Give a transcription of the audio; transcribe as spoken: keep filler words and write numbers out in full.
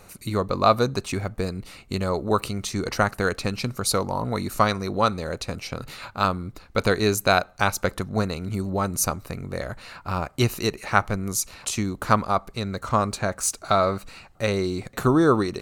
your beloved that you have been, you know, working to attract their attention for so long. Well, you finally won their attention. Um, but there is that aspect of winning. You won something there. Uh, if it happens to come up in the context of a career reading,